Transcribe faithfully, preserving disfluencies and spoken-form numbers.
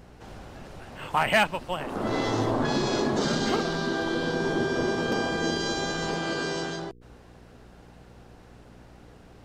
I have a plan.